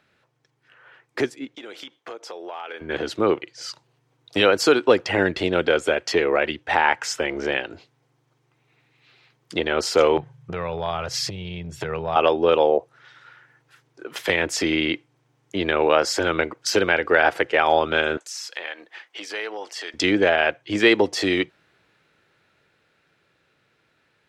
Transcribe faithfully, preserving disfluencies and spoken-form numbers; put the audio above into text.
Because, you know, he puts a lot into his movies. You know, and sort of like Tarantino does that too, right? He packs things in. You know, so there are a lot of scenes, there are a lot of little fancy, you know, uh, cinema, cinematographic elements, and he's able to do that. He's able to